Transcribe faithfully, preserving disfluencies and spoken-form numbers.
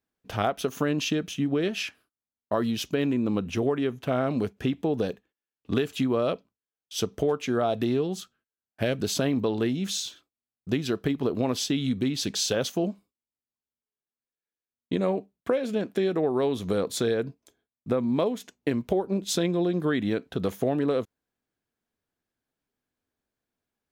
types of friendships you wish? Are you spending the majority of time with people that lift you up, support your ideals, have the same beliefs? These are people that want to see you be successful. You know, President Theodore Roosevelt said, the most important single ingredient to the formula of